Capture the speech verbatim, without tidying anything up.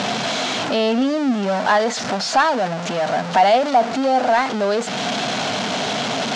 El indio ha desposado a la tierra. Para él la tierra lo es